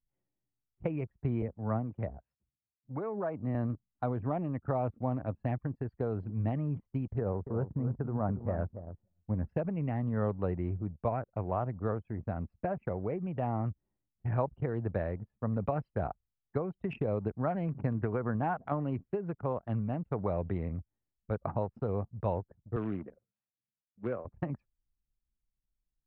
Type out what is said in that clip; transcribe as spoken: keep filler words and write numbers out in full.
K X P Runcast. Will writing in, I was running across one of San Francisco's many steep hills listening to the Runcast when a seventy-nine-year-old lady who'd bought a lot of groceries on special weighed me down to help carry the bags from the bus stop. Goes to show that running can deliver not only physical and mental well-being, but also bulk burritos. Will, thanks.